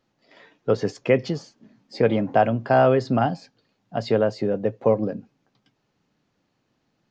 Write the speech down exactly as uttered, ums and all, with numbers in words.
Los sketches se orientaron cada vez más hacia la ciudad de Portland.